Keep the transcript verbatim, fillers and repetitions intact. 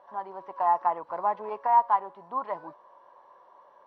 દિવસે કયા કાર્યો કરવા જોઈએ, કયા કાર્યોથી દૂર રહેવું